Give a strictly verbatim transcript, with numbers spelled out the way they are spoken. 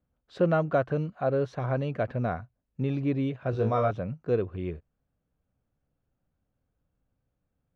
सोनाब गाथोन आरो साहानि गाथोना नीलगिरि हाजोमालाजों गोरोबहैयो।